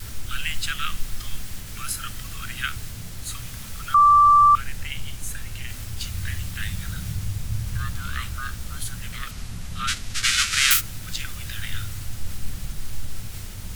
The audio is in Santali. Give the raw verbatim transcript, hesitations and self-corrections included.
ᱟᱞᱮ ᱪᱟᱞᱟᱜ ᱚᱠᱛᱚ ᱵᱟᱥ ᱨᱟᱹᱯᱩᱫᱚᱜ ᱨᱮᱭᱟᱜ ᱥᱚᱢᱵᱷᱚᱵᱚᱱᱟ ᱵᱟᱨᱮᱛᱮ ᱤᱧ ᱥᱟᱹᱨᱤᱜᱮ ᱪᱤᱱᱛᱟᱹᱨᱤᱧ ᱛᱟᱦᱮᱸ ᱠᱟᱱᱟ᱾ ᱱᱚᱣᱟ ᱫᱚ ᱟᱢᱟᱜ ᱚᱥᱩᱵᱤᱫᱷᱟ ᱟᱨ ᱵᱤᱞᱚᱢ ᱨᱮᱭᱟᱜ ᱚᱡᱮ ᱦᱩᱭ ᱫᱟᱲᱮᱭᱟᱜᱼᱟ᱾